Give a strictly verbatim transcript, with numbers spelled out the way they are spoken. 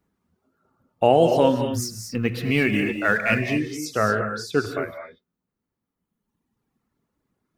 All homes in the community are Energy Star certified.